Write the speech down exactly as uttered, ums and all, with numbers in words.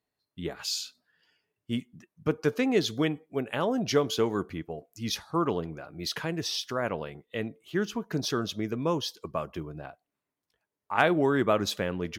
Yes. He, but the thing is, when, when Allen jumps over people, he's hurdling them. He's kind of straddling. And here's what concerns me the most about doing that. I worry about his family